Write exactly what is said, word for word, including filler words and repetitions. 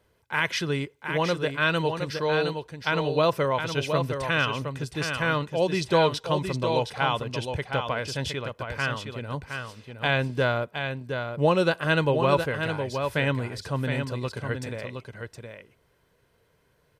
actually, actually one of the animal control, the animal, control animal welfare officers animal welfare from the town, because this town, all these dogs come from the locale. They're just picked up by essentially like the pound, you know. And uh, and uh, one of the animal welfare guys' family is coming in to look at her today.